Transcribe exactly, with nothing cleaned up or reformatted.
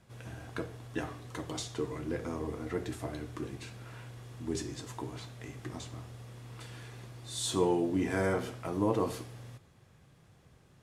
cap yeah, capacitor or, or rectifier plate, which is of course a plasma. So we have a lot of